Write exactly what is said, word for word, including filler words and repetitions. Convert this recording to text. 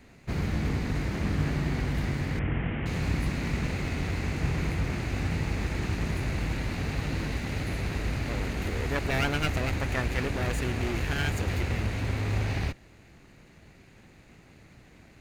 เรียบร้อยแล้วครับสำหรับตะแกรงแคลิบอย ซี บี ห้าสิบจุดหนึ่ง